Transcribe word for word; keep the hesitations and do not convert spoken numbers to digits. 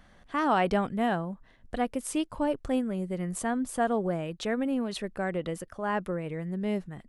How, I don't know, but I could see quite plainly that in some subtle way Germany was regarded as a collaborator in the movement.